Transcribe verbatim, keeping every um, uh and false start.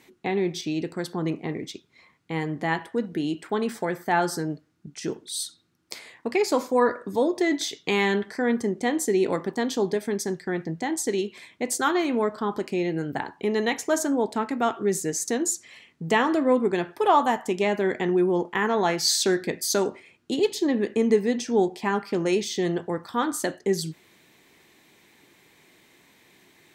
energy, the corresponding energy. And that would be twenty-four thousand joules. Okay, so for voltage and current intensity, or potential difference in current intensity, it's not any more complicated than that. In the next lesson, we'll talk about resistance. Down the road, we're going to put all that together and we will analyze circuits. So each individual calculation or concept is